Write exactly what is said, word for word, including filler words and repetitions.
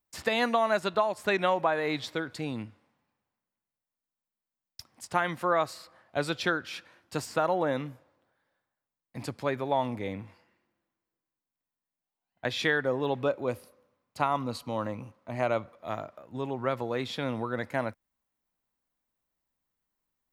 stand on as adults, they know by age thirteen. It's time for us as a church to settle in and to play the long game. I shared a little bit with Tom this morning. I had a, a little revelation, and we're going to kind of